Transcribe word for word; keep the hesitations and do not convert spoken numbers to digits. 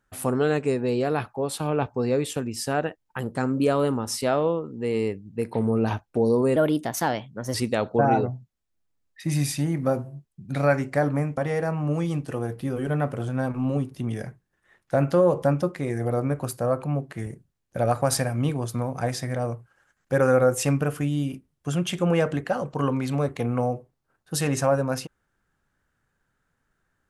La forma en la que veía las cosas o las podía visualizar han cambiado demasiado de, de cómo las puedo ver ahorita, ¿sabes? No sé si te ha ocurrido. Claro. Sí, sí, sí, va radicalmente. María era muy introvertido, yo era una persona muy tímida. Tanto, tanto que de verdad me costaba como que trabajo hacer amigos, ¿no? A ese grado. Pero de verdad siempre fui, pues, un chico muy aplicado, por lo mismo de que no socializaba demasiado.